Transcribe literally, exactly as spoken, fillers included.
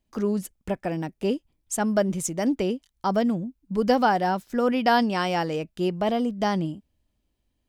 Cruise ಪ್ರಕರಣಕ್ಕೆ ಸಂಬಂಧಿಸಿದಂತೆ ಅವನು ಬುಧವಾರ ಫ್ಲೋರಿಡಾ ನ್ಯಾಯಾಲಯಕ್ಕೆ ಬರಲಿದ್ದಾನೆ.